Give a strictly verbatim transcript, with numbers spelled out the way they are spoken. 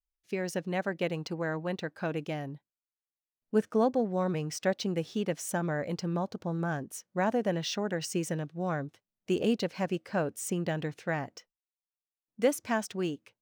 fears of never getting to wear a winter coat again. With global warming stretching the heat of summer into multiple months rather than a shorter season of warmth, the age of heavy coats seemed under threat. This past week,